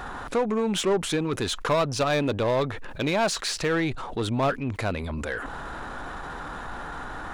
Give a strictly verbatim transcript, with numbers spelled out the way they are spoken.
Phil Broom slopes in with his cod's eye on the dog, and he asks Terry, was Martin Cunningham there?